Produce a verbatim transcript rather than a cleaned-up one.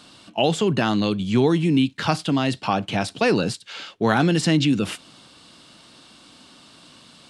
Also download your unique customized podcast playlist where I'm going to send you the